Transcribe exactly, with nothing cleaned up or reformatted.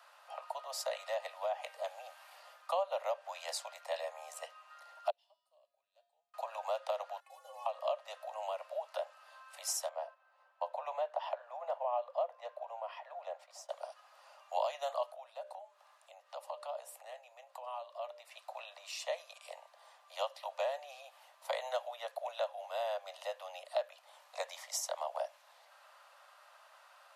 القدس إله الواحد آمين. قال الرب يسوع لتلاميذه: الحق أقول لكم كل ما تربطونه على الأرض يكون مربوطا في السماء، وكل ما تحلونه على الأرض يكون محلولا في السماء. وأيضا أقول لكم إن اتفقا اثنان منكم على الأرض في كل شيء يطلبانه فإنه يكون لهما من لدن أبي الذي في السماوات.